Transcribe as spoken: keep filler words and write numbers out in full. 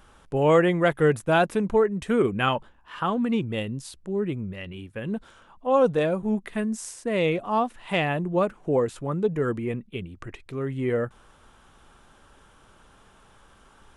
Sporting records, that's important too. Now, how many men, sporting men even, are there who can say offhand what horse won the Derby in any particular year?